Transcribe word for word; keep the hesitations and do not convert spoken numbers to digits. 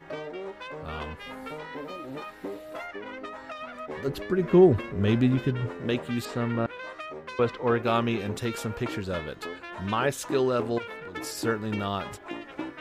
Um, that's pretty cool. Maybe you could make you some uh, Quest origami and take some pictures of it. My skill level would certainly not